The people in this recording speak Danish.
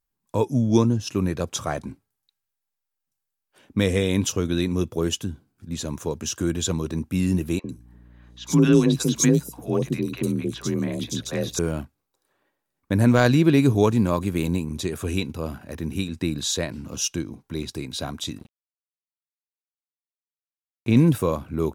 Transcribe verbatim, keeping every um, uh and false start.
og ugerne slog netop tretten. Med hagen trykket ind mod brystet, ligesom for at beskytte sig mod den bidende vind, smuttede Winston Smith hurtigt ind gennem Victory Mansions glasdøre. Men han var alligevel ikke hurtig nok i vendingen til at forhindre, at en hel del sand og støv blæste ind samtidig. Indenfor lå